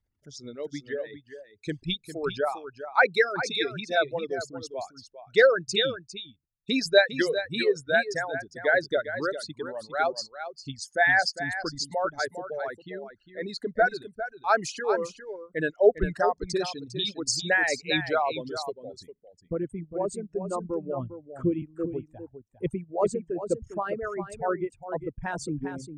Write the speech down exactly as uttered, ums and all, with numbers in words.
and O B J compete, compete for a job. For a job. I guarantee, I guarantee you he'd have one, he'd of, those have one of those three spots. Guaranteed. Guaranteed. He's that he's good. That he good. is that he talented. Is that the guy's got the guy's grips. Got he, can grips. he can run routes. He's fast. He's, fast. he's pretty he's smart. Pretty high football, I Q, I Q, and he's competitive. And he's competitive. I'm sure. I'm sure. In an open, in an competition, open competition, he would snag, he would snag a job a on this football, football team. team. But if he wasn't the number one, could he live with that? If he wasn't the primary target of the passing game,